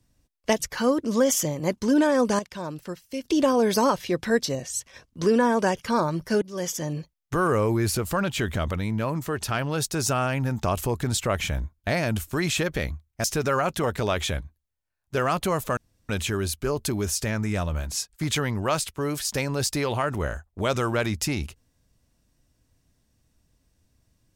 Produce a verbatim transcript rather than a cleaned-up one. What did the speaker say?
That's code LISTEN at Blue Nile dot com for fifty dollars off your purchase. Blue Nile dot com, code LISTEN. Burrow is a furniture company known for timeless design and thoughtful construction, and free shipping, as to their outdoor collection. Their outdoor furniture is built to withstand the elements, featuring rust-proof stainless steel hardware, weather-ready teak,